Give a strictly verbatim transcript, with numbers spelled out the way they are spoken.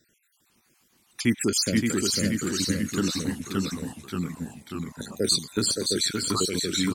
Teacher sent to me, to me, to me, to me, to me. This is Jesus.